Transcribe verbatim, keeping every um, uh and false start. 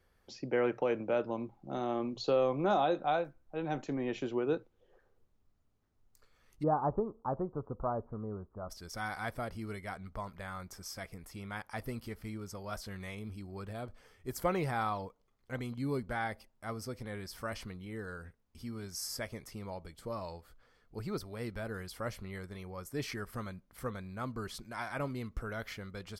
He barely played in Bedlam. Um, so no, I, I I didn't have too many issues with it. Yeah, I think I think the surprise for me was Justice. I, I thought he would have gotten bumped down to second team. I, I think if he was a lesser name, he would have. It's funny how, I mean, you look back, I was looking at his freshman year, he was second team All Big twelve. Well, he was way better his freshman year than he was this year from a from a numbers. I don't mean production, but just